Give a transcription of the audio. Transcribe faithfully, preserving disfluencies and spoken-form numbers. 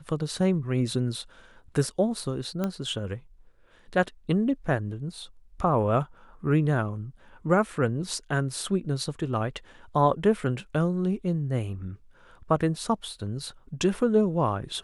For the same reasons, this also is necessary, that independence, power, renown, reverence, and sweetness of delight are different only in name, but in substance differ no wise